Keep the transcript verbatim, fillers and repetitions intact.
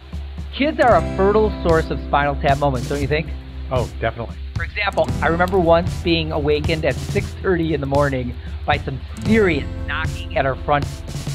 Kids are a fertile source of Spinal Tap moments, don't you think? Oh, definitely. For example, I remember once being awakened at six thirty in the morning by some serious knocking at our front